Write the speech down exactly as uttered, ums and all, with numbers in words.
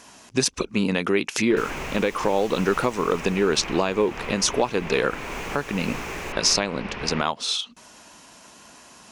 This put me in a great fear, and I crawled under cover of the nearest live oak and squatted there, hearkening, as silent as a mouse.